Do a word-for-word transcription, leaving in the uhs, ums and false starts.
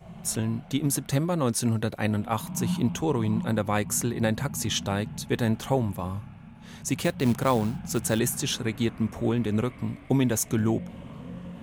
Die im September neunzehnhunderteinundachtzig in Toruń an der Weichsel in ein Taxi steigt, wird ein Traum wahr. Sie kehrt dem grauen, sozialistisch regierten Polen den Rücken, um in das Gelob